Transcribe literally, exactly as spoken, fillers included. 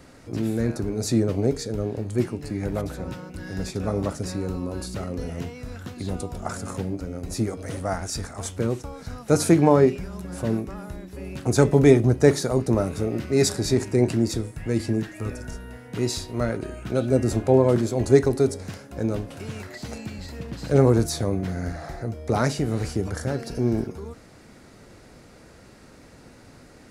Dan neemt hem en dan zie je nog niks en dan ontwikkelt hij heel langzaam. En als je lang wacht, dan zie je een man staan en dan iemand op de achtergrond en dan zie je opeens waar het zich afspeelt. Dat vind ik mooi van, en zo probeer ik mijn teksten ook te maken. Zo, in het eerste gezicht denk je niet zo, weet je niet wat het is, maar net, net als een Polaroid, dus ontwikkelt het en dan, en dan wordt het zo'n uh, een plaatje wat je begrijpt. En,